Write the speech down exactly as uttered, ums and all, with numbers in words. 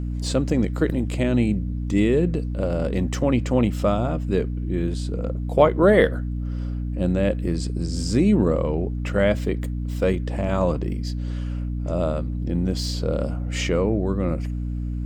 something that Crittenden County did uh, in twenty twenty-five that is uh, quite rare, and that is zero traffic fatalities. Uh, in this uh, show, we're going to